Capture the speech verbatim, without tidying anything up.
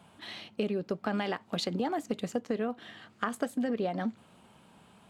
ir YouTube kanale. O šiandieną svečiuose turiu Astą Sidabrienę.